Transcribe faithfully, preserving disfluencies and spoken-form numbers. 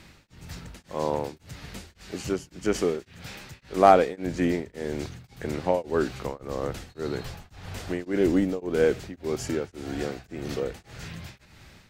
Um, it's just just a, a lot of energy and and hard work going on. Really, I mean, we we know that people will see us as a young team, but